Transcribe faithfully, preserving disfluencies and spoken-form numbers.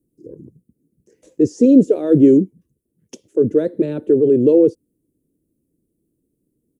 This seems to argue for direct map to really lowest